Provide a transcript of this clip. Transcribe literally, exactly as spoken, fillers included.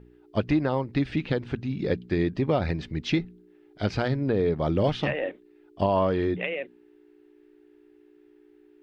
Og det navn, det fik han, fordi at øh, det var hans métier. Altså, han øh, var losser. Ja, ja. Og, øh, ja, ja.